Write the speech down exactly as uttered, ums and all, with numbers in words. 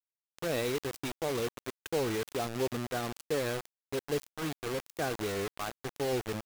afraid, as he followed the victorious young woman downstairs, that Miss Frida of Salier might recall him